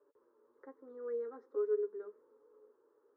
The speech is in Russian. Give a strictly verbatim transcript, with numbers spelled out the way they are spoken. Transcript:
как мило я вас тоже люблю